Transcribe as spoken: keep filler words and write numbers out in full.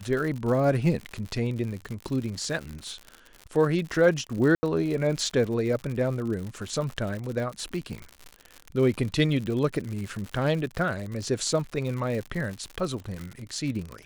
very broad hint contained in the concluding sentence, for he trudged wearily and unsteadily up and down the room for some time without speaking, though he continued to look at me from time to time as if something in my appearance puzzled him exceedingly.